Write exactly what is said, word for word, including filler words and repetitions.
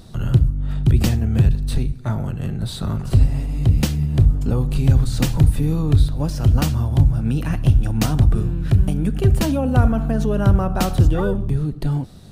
Began to meditate, I went in the sauna. Low-key, I was so confused. What's a llama want with me? I ain't your mama, boo. And you can tell your llama friends what I'm about to do. You don't